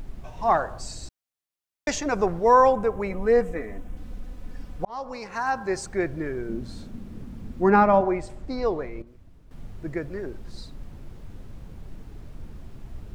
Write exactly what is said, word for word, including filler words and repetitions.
hearts, the condition of the world that we live in, while we have this good news, we're not always feeling the good news.